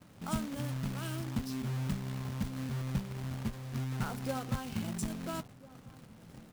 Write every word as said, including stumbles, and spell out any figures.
on the ground. I've got my head above